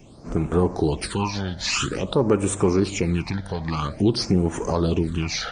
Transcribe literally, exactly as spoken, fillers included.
W tym roku otworzyć, a to będzie z korzyścią nie tylko dla uczniów, ale również